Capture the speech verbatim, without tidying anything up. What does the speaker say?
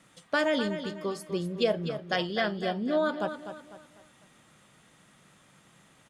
Paralímpicos de Invierno Tailandia no ha participado.